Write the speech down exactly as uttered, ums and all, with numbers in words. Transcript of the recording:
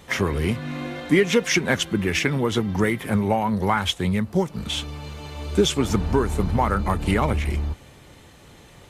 Truly, the Egyptian expedition was of great and long-lasting importance. This was the birth of modern archaeology.